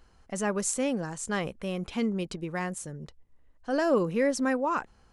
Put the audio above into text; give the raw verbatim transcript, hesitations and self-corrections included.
As I was saying last night, they intend me to be ransomed. Hello, here is my watch.